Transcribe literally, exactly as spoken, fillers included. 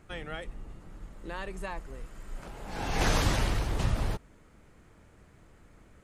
right? Not exactly.